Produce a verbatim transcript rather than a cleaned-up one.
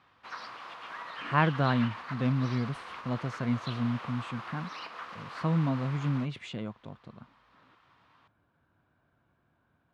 her daim dem vuruyoruz. Galatasaray'ın sezonunu konuşurken savunmada, hücumda hiçbir şey yoktu ortada.